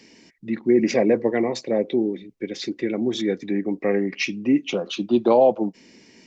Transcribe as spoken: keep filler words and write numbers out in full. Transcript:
di quelli, sai, all'epoca nostra tu per sentire la musica ti devi comprare il C D, cioè il C D dopo,